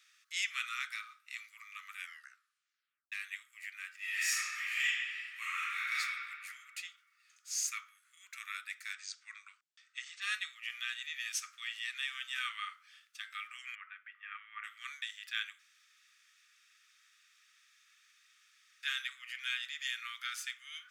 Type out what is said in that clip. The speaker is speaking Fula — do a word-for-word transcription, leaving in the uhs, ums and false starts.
imanagal e gurdam remɓe dani ujunaji wonanga gaso ko juuti sabu hutorade kalis bonɗo e hitande ujunaji ɗiɗi e sappo e jeenayi o ñaawa caggal dow mo ɗaɓɓi ñaawore wonde hitande hitande ujunaji ɗiɗi e nogas e goo